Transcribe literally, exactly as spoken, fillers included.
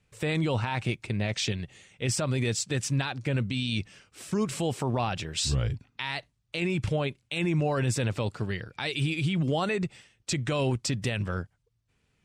Nathaniel Hackett connection is something that's that's not going to be fruitful for Rodgers right. at any point anymore in his N F L career. I, he he wanted to go to Denver